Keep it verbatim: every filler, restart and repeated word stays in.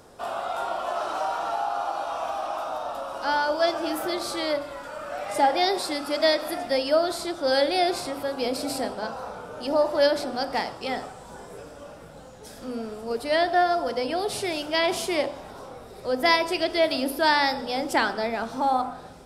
呃，问题四是，小天使觉得自己的优势和劣势分别是什么？以后会有什么改变？嗯，我觉得我的优势应该是，我在这个队里算年长的，然后